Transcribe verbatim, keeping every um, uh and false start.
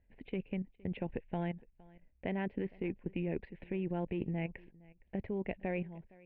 the chicken and chop it fine. Then add to the soup with the yolks of three well-beaten eggs. Let all get very hot.